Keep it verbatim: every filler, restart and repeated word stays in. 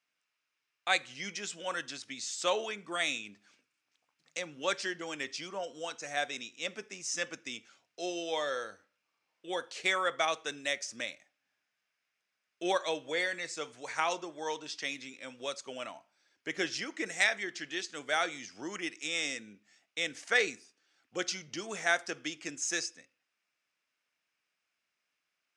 Like, you just want to just be so ingrained in what you're doing that you don't want to have any empathy, sympathy, or, or care about the next man. Or awareness of how the world is changing and what's going on. Because you can have your traditional values rooted in, in faith, but you do have to be consistent.